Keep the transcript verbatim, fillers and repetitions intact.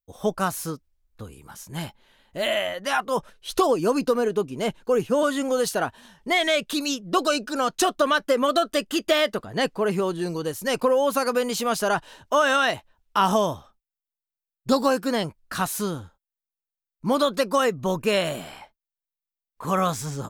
ほかすと言いますね。えー、であと人を呼び止めるときね、これ標準語でしたらねえねえ君どこ行くの、ちょっと待って戻ってきてとかね、これ標準語ですね。これ大阪弁にしましたらおいおいアホどこ行くねんカス、戻ってこいボケ殺すぞ